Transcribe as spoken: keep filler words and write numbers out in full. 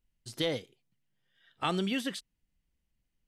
Day. On the music